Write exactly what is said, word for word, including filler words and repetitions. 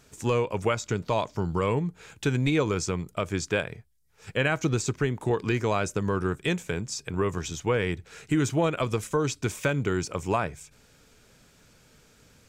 flow of Western thought from Rome to the nihilism of his day. And after the Supreme Court legalized the murder of infants in Roe versus Wade, he was one of the first defenders of life.